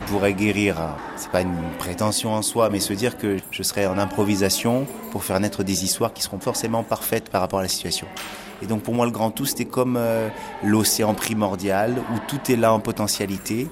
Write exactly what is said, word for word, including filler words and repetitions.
Je pourrais guérir, c'est pas une prétention en soi, mais se dire que je serai en improvisation pour faire naître des histoires qui seront forcément parfaites par rapport à la situation. Et donc pour moi le grand tout c'était comme euh, l'océan primordial où tout est là en potentialité